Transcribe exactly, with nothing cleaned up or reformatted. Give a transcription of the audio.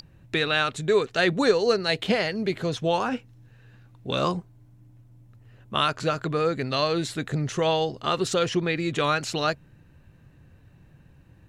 be allowed to do it. They will and they can, because why? Well, Mark Zuckerberg and those that control other social media giants like